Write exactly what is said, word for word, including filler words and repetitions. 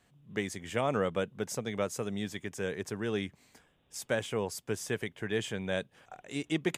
basic genre, but but something about Southern music. It's a it's a really special, specific tradition that it, it